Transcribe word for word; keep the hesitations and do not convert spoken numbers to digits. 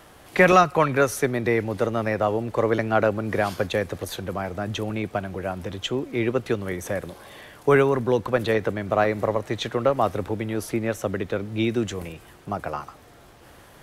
കേരള കോൺഗ്രസ് എമ്മിന്റെ മുതിർന്ന നേതാവും കുറവിലങ്ങാട് മുൻ ഗ്രാമപഞ്ചായത്ത് പ്രസിഡന്റുമായിരുന്ന ജോണി പനങ്കുഴ അന്തരിച്ചു. എഴുപത്തിയൊന്ന് വയസ്സായിരുന്നു. ഒഴവൂർ ബ്ലോക്ക് പഞ്ചായത്ത് മെമ്പറായും പ്രവർത്തിച്ചിട്ടുണ്ട്. Mathrubhumi news senior sub editor Geethu Johnny മകളാണ്.